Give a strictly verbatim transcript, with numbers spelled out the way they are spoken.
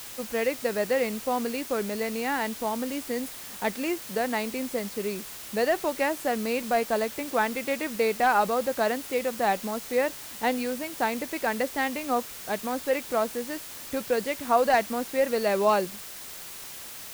to predict the weather informally for millennia and formally since at least the nineteenth century. Weather forecasts are made by collecting quantitative data about the current state of the atmosphere and using scientific understanding of atmospheric processes to project how the atmosphere will evolve.